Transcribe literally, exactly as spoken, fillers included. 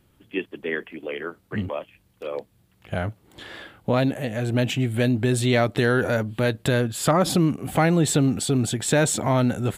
just a day or two later, pretty mm. much. So. Okay. Well, and as mentioned, you've been busy out there, uh, but uh, saw some finally some some success on the